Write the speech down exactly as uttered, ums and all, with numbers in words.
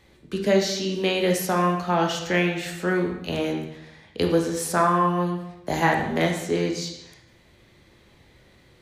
because she made a song called Strange Fruit, and it was a song that had a message.